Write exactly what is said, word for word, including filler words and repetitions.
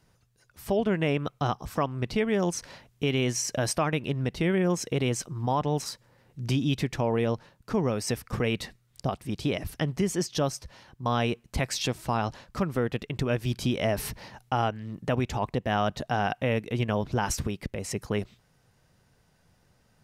folder name uh, from materials. It is uh, starting in materials. It is models D E tutorial corrosive crate.vtf. And this is just my texture file converted into a V T F um, that we talked about, uh, uh, you know, last week, basically.